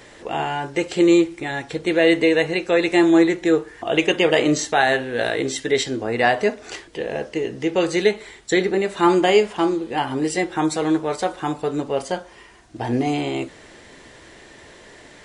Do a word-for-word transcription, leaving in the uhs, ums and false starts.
देखिने खेतीबारी देख्दाखेरि कहिलेकाहीँ मैले त्यो अलिकति एउटा इन्स्पायर इन्स्पिरेसन भइरहेको थियो। दीपकजीले जहिले पनि फार्म दाइ फार्म हामीले चाहिँ फार्म चलाउनु पर्छ, फार्म खोज्नु पर्छ भन्ने